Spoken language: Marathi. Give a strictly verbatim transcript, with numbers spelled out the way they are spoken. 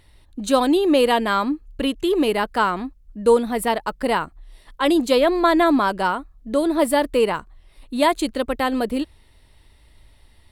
जॉनी मेरा नाम प्रीती मेरा काम दोन हजार अकरा आणि जयम्माना मागा दोन हजार तेरा या चित्रपटांमधील